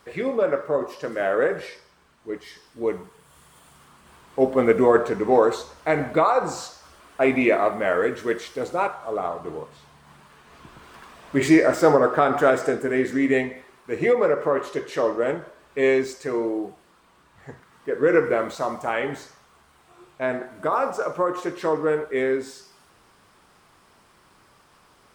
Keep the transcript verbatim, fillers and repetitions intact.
The human approach to marriage, which would open the door to divorce, and God's idea of marriage, which does not allow divorce. We see a similar contrast in today's reading. The human approach to children is to get rid of them sometimes, and God's approach to children is